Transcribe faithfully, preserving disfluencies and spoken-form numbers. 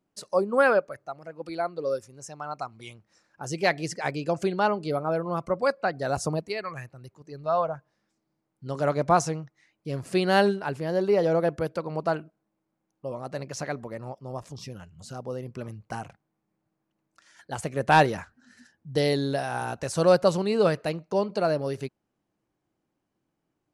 hoy nueve, pues estamos recopilando lo del fin de semana también. Así que aquí, aquí confirmaron que iban a haber nuevas propuestas, ya las sometieron, las están discutiendo ahora. No creo que pasen. Y en final, al final del día, yo creo que el proyecto como tal lo van a tener que sacar porque no, no va a funcionar, no se va a poder implementar. La secretaria del uh, Tesoro de Estados Unidos está en contra de modificar